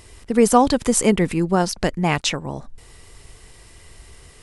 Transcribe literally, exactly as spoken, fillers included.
The result of this interview was but natural.